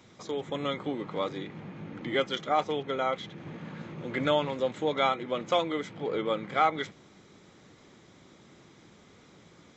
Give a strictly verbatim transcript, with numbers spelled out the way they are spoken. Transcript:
So von Neuenkruge quasi. Die ganze Straße hochgelatscht und genau in unserem Vorgarten über den Zaun gesprungen, über den Graben gesprungen.